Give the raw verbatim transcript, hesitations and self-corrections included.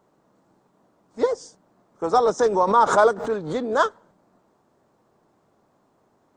Yes. Because Allah is saying, وَمَا خَلَقْتُ الْجِنَّ